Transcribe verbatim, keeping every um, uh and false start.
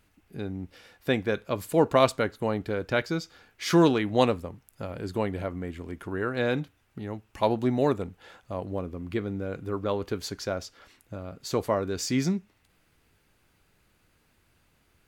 and think that of four prospects going to Texas, surely one of them uh, is going to have a major league career, and you know probably more than uh, one of them, given the, their relative success uh, so far this season.